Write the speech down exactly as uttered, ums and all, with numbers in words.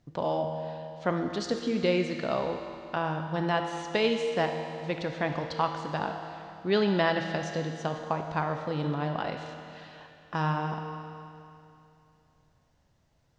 From just a few days ago, uh, when that space that Viktor Frankl talks about really manifested itself quite powerfully in my life. Uh,